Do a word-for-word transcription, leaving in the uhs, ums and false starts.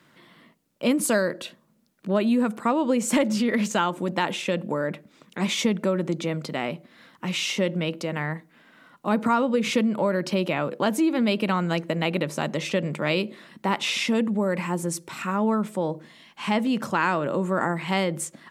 Insert what you have probably said to yourself with that should word. I should go to the gym today. I should make dinner. Oh, I probably shouldn't order takeout. Let's even make it on like the negative side, the shouldn't, right? That should word has this powerful, heavy cloud over our heads